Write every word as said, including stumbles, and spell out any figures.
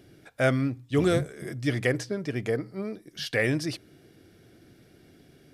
Ähm, junge mhm. Dirigentinnen, Dirigenten stellen sich